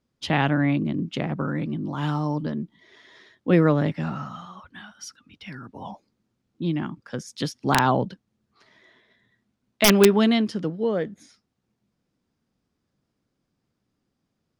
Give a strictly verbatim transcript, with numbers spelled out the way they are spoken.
chattering and jabbering and loud. And we were like, oh, no, this is going to be terrible, you know, because just loud. And we went into the woods.